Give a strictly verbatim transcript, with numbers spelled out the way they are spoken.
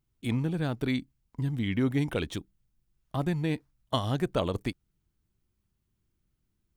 ഇന്നലെ രാത്രി ഞാൻ വീഡിയോ ഗെയിം കളിച്ചു, അതെന്നെ ആകെ തളർത്തി.